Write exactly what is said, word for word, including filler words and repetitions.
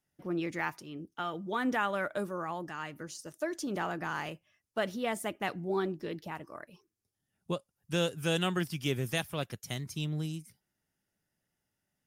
when you're drafting a one dollar overall guy versus a thirteen dollar guy, but he has like that one good category. Well, the, the numbers you give, is that for like a ten team league?